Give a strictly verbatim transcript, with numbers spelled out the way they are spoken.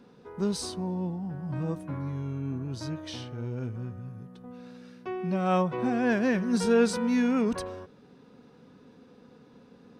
the soul of music shed, now hangs as mute